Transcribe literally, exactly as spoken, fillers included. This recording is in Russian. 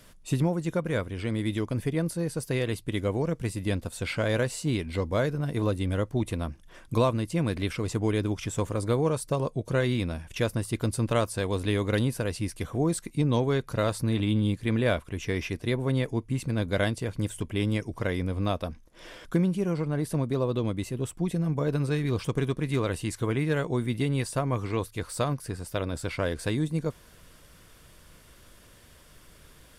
седьмого декабря в режиме видеоконференции состоялись переговоры президентов США и России Джо Байдена и Владимира Путина. Главной темой длившегося более двух часов разговора стала Украина, в частности, концентрация возле ее границ российских войск и новые красные линии Кремля, включающие требования о письменных гарантиях невступления Украины в НАТО. Комментируя журналистам у Белого дома беседу с Путиным, Байден заявил, что предупредил российского лидера о введении самых жестких санкций со стороны США и их союзников